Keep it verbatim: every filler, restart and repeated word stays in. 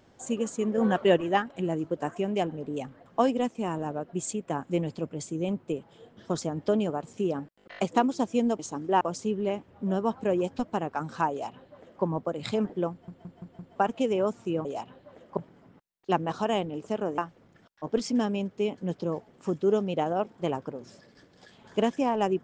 sigue siendo una prioridad en la Diputación de Almería. Hoy, gracias a la visita de nuestro presidente José Antonio García, estamos haciendo ensamblar posibles nuevos proyectos para Canjayar, como por ejemplo, parque de ocio, las mejoras en el Cerro de la o próximamente nuestro futuro mirador de la Cruz. Gracias a la